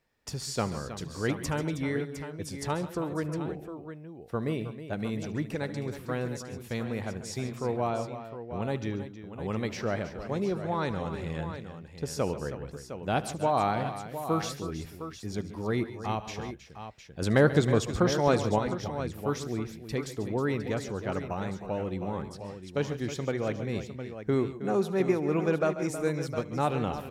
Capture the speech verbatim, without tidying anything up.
To summer, it's a great time of year. It's a time for renewal. For me, that means reconnecting with friends and family I haven't seen for a while. And when I do, I want to make sure I have plenty of wine on hand to celebrate with. That's why First Leaf is a great option. As America's most personalized wine company, First Leaf takes the worry and guesswork out of buying quality wines, especially if you're somebody like me, who knows maybe a little bit about these things, but not enough.